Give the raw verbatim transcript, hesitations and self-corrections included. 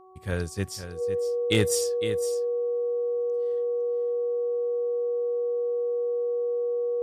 because it's because it's it's it's